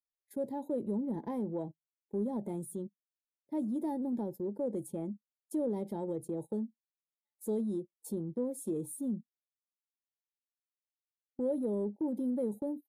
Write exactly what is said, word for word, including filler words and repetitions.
说他会永远爱我，不要担心，他一旦弄到足够的钱，就来找我结婚，所以请多写信。我有固定未婚